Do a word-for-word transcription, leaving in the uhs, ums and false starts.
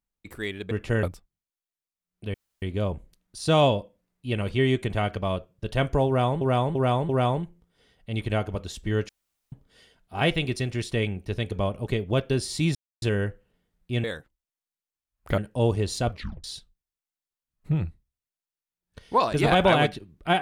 He created a big return. There you go. So, you know, here you can talk about the temporal realm, realm, realm, realm, and you can talk about the spiritual. I think it's interesting to think about, okay, what does Caesar in Fair. and owe his subjects? Hmm. Well, yeah, the Bible I, would... act, I,